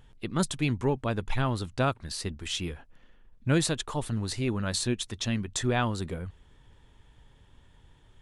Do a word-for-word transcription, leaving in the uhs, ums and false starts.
"It must have been brought by the powers of darkness," said Bashir. "No such coffin was here when I searched the chamber two hours ago."